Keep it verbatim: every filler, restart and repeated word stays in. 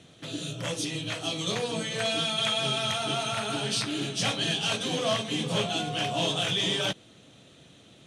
باطین ابرویش جمع عدو را می کند به عالی